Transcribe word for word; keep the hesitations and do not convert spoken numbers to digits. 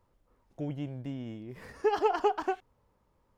กูยินดี